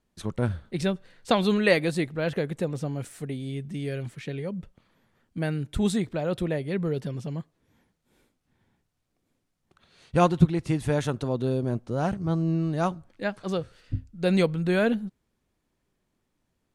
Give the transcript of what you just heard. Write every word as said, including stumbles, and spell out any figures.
Ikke sant? Samme som lege og sykepleier skal jo ikke tjene det samme fordi de gjør en forskjellig jobb. Men to sykepleiere og to leger burde jo tjene det samme. Ja, det tok litt tid før jeg skjønte hva du mente der, men ja. Ja, altså, den jobben du gjør,